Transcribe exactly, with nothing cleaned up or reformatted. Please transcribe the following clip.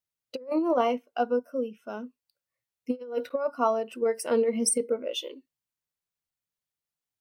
During the life of a Khalifa, the Electoral College works under his supervision.